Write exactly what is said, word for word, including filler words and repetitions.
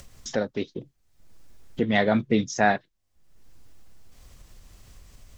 estrategia, que me hagan pensar.